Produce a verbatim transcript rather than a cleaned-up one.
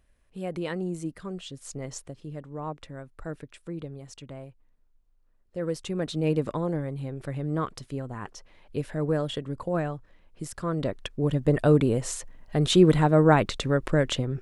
He had the uneasy consciousness that he had robbed her of perfect freedom yesterday. There was too much native honor in him for him not to feel that, if her will should recoil, his conduct would have been odious, and she would have a right to reproach him.